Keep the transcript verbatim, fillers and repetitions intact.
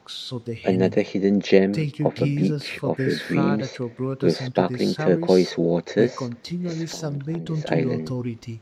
So the Another hidden gem Thank you, of a Jesus, beach for of your this far dreams that you brought us with into sparkling this service. turquoise We waters continually is found on submit this unto your island. authority.